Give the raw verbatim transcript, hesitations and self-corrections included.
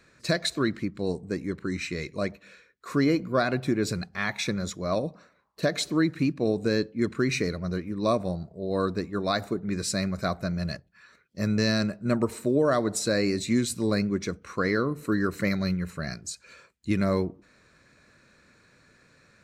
Text three people that you appreciate. Like, create gratitude as an action as well. Text three people that you appreciate them, or that you love them, or that your life wouldn't be the same without them in it. And then number four, I would say, is use the language of prayer for your family and your friends. You know,